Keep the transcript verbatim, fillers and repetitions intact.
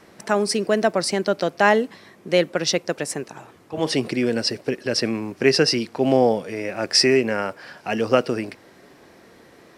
Hasta un cincuenta por ciento total del proyecto presentado. ¿Cómo se inscriben las, las empresas y cómo eh, acceden a, a los datos de inscripción?